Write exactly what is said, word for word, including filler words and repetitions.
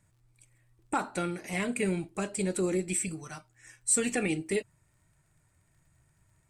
Patton è anche un pattinatore di figura, solitamente